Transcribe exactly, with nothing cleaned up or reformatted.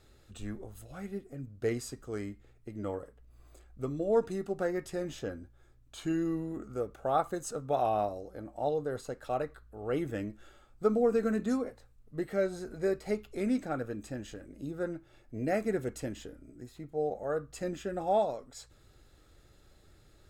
to avoid it and basically ignore it. The more people pay attention to the prophets of Baal and all of their psychotic raving, the more they're going to do it, because they take any kind of attention, even negative attention. These people are attention hogs.